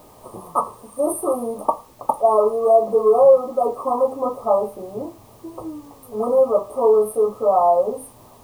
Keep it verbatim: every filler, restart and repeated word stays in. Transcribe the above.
This week, uh, we read The Road by Cormac McCarthy, winner of a Pulitzer Prize.